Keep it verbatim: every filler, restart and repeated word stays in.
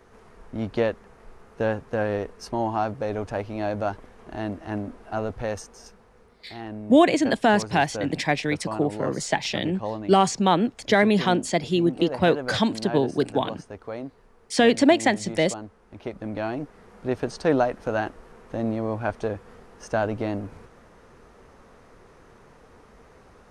you get the, the small hive beetle taking over and, and other pests. And Ward isn't the first person in the Treasury to call for a recession. Last month, Jeremy Hunt said he would be, quote, comfortable with one. So to make sense of this... and keep them going. But if it's too late for that, then you will have to start again.